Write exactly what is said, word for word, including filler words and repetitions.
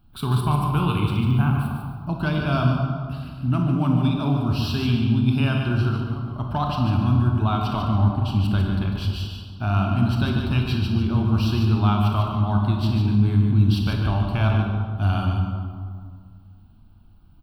So responsibilities do you have? Okay, um, number one, we oversee, we have, there's a, approximately one hundred livestock markets in the state of Texas. Uh, in the state of Texas, we oversee the livestock markets and we, we inspect all cattle. Uh,